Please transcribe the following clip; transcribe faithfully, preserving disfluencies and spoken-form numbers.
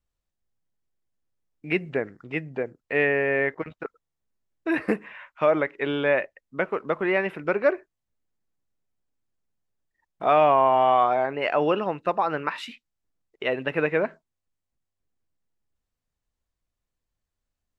جدا جدا. آه كنت هقول لك ال... باكل باكل إيه يعني في البرجر. اه يعني اولهم طبعا المحشي، يعني ده كده كده.